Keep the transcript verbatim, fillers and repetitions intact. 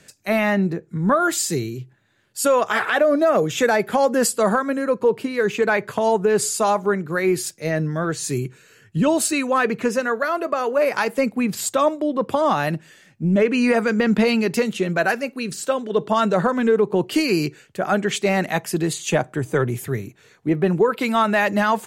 and mercy. So I, I don't know. Should I call this the hermeneutical key or should I call this sovereign grace and mercy? You'll see why, because in a roundabout way, I think we've stumbled upon, maybe you haven't been paying attention, but I think we've stumbled upon the hermeneutical key to understand Exodus chapter thirty-three. We have been working on that now